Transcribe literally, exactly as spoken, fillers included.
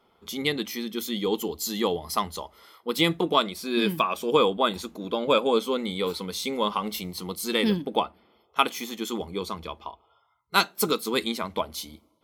今天的趋势就是由左至右往上走。我今天不管你是法说会、嗯、我不管你是股东会，或者说你有什么新闻行情什么之类的、嗯、不管，它的趋势就是往右上角跑。那这个只会影响短期，